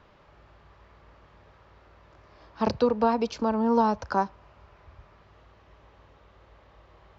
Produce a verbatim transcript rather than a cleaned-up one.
артур бабич мармеладка